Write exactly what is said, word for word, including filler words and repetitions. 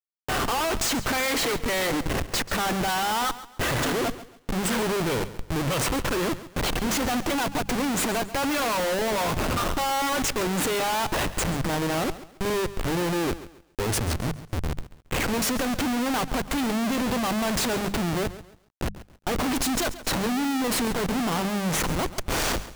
아, 축하해, 실패. 축하한다. 이사오래네. 뭐가 소타야? 임세당땡 아파트로 이사 갔다며. 아, 전세야. 잠깐이나. 왜, 당연히, 어디서 사? 교세당땡이면 아파트 임대료도 만만치 않을 텐데. 아, 거기 진짜 젊은 예술가들이 많이 살아?